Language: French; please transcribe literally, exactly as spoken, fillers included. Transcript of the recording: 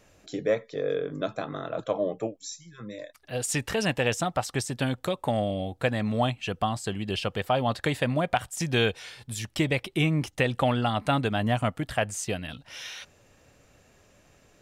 Québec, euh, notamment, là, Toronto aussi. Là, mais... euh, c'est très intéressant parce que c'est un cas qu'on connaît moins, je pense, celui de Shopify, ou en tout cas, il fait moins partie de, du Québec Incorporated tel qu'on l'entend de manière un peu traditionnelle.